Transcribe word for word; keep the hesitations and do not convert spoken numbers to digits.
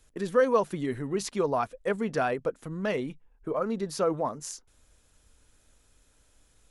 It is very well for you who risk your life every day, but for me, who only did so once,